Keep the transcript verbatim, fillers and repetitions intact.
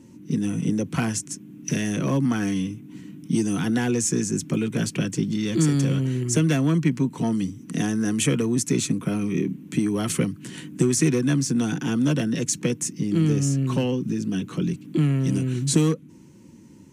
you know, in the past, uh, all my, you know, analysis is political strategy, et cetera. Mm. Sometimes when people call me, and I'm sure the Woo Station P U from, they will say that no, I'm not an expert in mm. this. Call this my colleague. Mm. You know, so